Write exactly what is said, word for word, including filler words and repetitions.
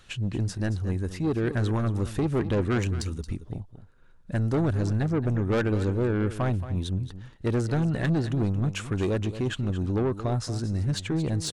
incidentally the theater as one of the favorite diversions of the people, and though it has never been regarded as a very refined amusement, it has done and is doing much for the education of the lower classes in the history and